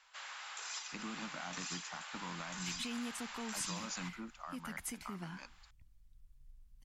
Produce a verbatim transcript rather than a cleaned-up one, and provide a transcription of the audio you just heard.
It would have added retractable landing, že jí něco kousne, as well as improved armor je tak citlivá.